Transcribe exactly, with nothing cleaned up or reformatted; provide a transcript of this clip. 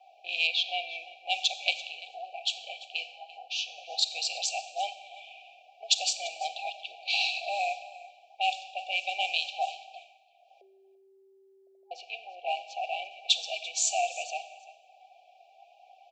és nem, nem csak egy-két órás, vagy egy-két napos rossz közérzet van. Most ezt nem mondhatjuk, mert tetejében nem így van. Az immunrendszeren és az egész szervezet